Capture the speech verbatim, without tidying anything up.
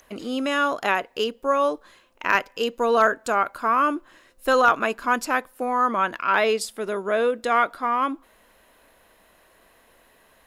an email at april at april art dot com. Fill out my contact form on eyes for the road dot com.